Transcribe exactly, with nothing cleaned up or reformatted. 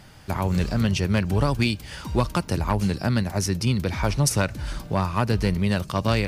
العون الأمن جمال بوراوي وقتل عون الأمن عز الدين بالحاج نصر وعدد من القضايا